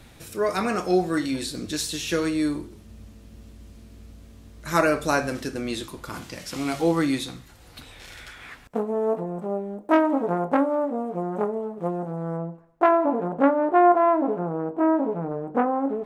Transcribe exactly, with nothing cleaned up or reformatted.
Throw, I'm going to overuse them just to show you how to apply them to the musical context. I'm going to overuse them.